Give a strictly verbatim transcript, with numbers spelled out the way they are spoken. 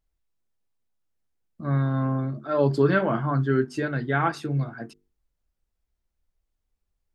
嗯，哎，我昨天晚上就是煎了鸭胸啊，还挺